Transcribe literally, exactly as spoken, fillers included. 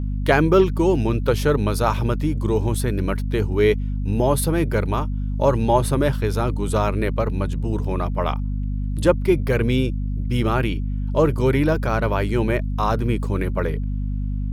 Campbell को मुंतशर मज़ाहमती ग्रोहों से निमटते हुए मौसम गरमा और मौसम ख़िज़ां गुज़ारने पर मजबूर होना पड़ा, जबकि गर्मी, बीमारी और गेरिला कार्रवाइयों में आदमी खोने पड़े।